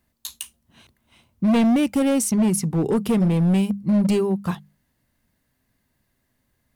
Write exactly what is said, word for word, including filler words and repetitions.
Mmemme ekeresimesi bụ oke mmemme ndị ụka.